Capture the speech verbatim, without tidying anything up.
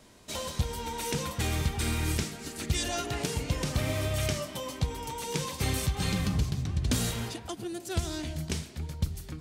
You open the door,